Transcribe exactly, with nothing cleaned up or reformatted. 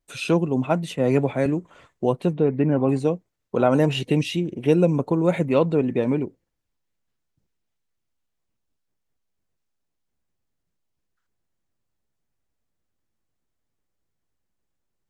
في الشغل ومحدش هيعجبه حاله، وهتفضل الدنيا بايظه، والعمليه مش هتمشي غير لما كل واحد يقدر اللي بيعمله.